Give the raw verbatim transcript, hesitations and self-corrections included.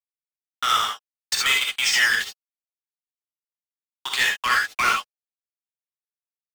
uh, to make it easier to look at art. Wow.